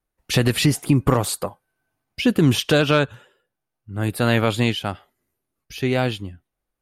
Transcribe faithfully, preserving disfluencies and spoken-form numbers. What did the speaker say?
Przede wszystkim prosto. Przy tym szczerze, no i co najważniejsza, przyjaźnie.